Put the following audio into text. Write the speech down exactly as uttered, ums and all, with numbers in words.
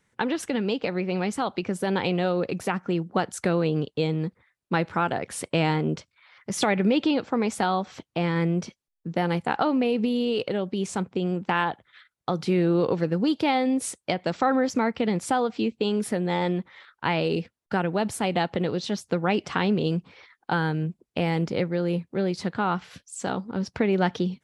I'm just going to make everything myself, because then I know exactly what's going in my products. And I started making it for myself. And then I thought, oh, maybe it'll be something that I'll do over the weekends at the farmer's market and sell a few things. And then I got a website up, and it was just the right timing. Um, and it really, really took off. So I was pretty lucky.